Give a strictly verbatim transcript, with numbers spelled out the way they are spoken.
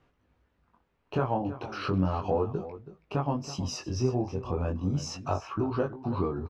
quarante chemin Rode, quarante-six, zéro quatre-vingt-dix à Flaujac-Poujols